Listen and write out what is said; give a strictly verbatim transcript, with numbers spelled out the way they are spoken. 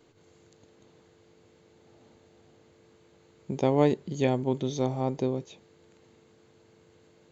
давай я буду загадывать